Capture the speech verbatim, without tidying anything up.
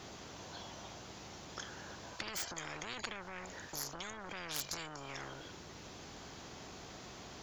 Песня Аллегровой «С днем рождения».